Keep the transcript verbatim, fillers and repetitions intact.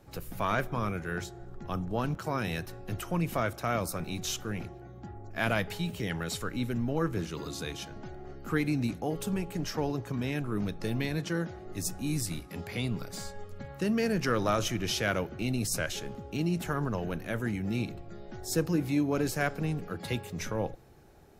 to five monitors on one client and twenty-five tiles on each screen. Add I P cameras for even more visualization. Creating the ultimate control and command room with ThinManager is easy and painless. ThinManager allows you to shadow any session, any terminal whenever you need. Simply view what is happening or take control.